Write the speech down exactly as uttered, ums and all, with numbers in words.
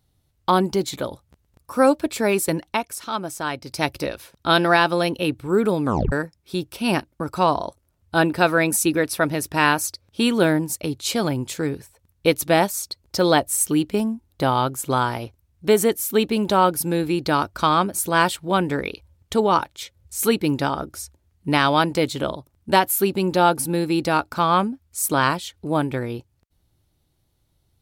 On Digital, Crowe portrays an ex-homicide detective unraveling a brutal murder he can't recall. Uncovering secrets from his past, he learns a chilling truth. It's best to let sleeping dogs lie. Visit sleepingdogsmovie.com slash Wondery to watch Sleeping Dogs, now on digital. That's sleepingdogsmovie.com slash Wondery.